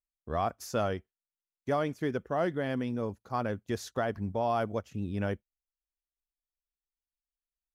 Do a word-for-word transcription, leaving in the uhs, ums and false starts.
right? So going through the programming of kind of just scraping by, watching, you know,